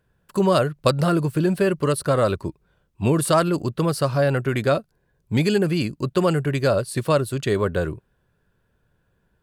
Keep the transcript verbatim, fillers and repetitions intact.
కుమార్ పద్నాలుగు ఫిలింఫేర్ పురస్కారాలకు, మూడు సార్లు ఉత్తమ సహాయ నటుడిగా, మిగిలినవి ఉత్తమ నటుడిగా సిఫారసు చేయబడ్డారు.